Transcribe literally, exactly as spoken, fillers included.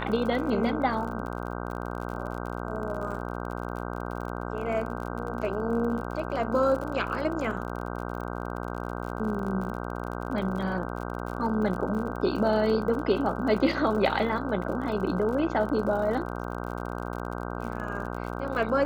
đi đến những đám đông. Ồ, vậy là bạn chắc là bơi cũng giỏi lắm nhờ. Ừ, mình không, mình cũng chỉ bơi đúng kỹ thuật thôi chứ không giỏi lắm, mình cũng hay bị đuối sau khi bơi lắm. À, nhưng mà bơi